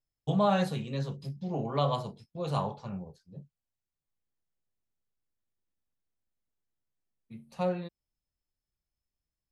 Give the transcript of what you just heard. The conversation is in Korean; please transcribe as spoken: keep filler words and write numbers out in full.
로마에서 인해서 북부로 올라가서 북부에서 아웃하는 것 같은데? 이탈리아,